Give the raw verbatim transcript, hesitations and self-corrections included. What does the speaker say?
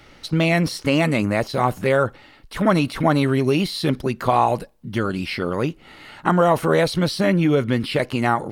Man Standing, that's off their twenty twenty release, simply called Dirty Shirley. I'm Ralph Rasmussen. You have been checking out